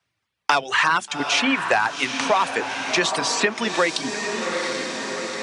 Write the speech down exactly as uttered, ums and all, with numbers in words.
I will have to achieve that in profit just to simply break even.